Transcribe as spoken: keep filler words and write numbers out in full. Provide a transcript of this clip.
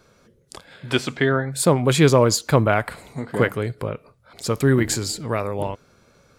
disappearing? Some, but she has always come back okay. quickly. But so three weeks is rather long.